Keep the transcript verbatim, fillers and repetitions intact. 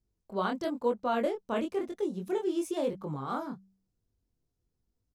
Quantum கோட்பாடு படிக்கிறதுக்கு இவ்வளவு ஈஸியா இருக்குமா?